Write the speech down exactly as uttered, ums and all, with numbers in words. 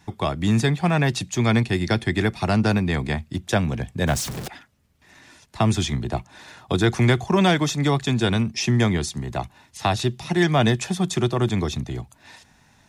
과 민생 현안에 집중하는 계기가 되기를 바란다는 내용의 입장문을 내놨습니다. 다음 소식입니다. 어제 국내 코로나십구 신규 확진자는 오십 명이었습니다. 사십팔 일 만에 최소치로 떨어진 것인데요.